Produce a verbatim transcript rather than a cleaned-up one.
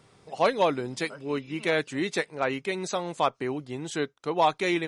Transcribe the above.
海外聯席會議嘅主席魏京生發表演說，佢話紀念